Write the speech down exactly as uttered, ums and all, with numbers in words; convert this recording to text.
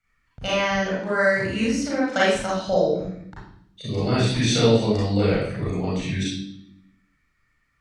and were used to replace the hole. So the last two cells on the left were the ones used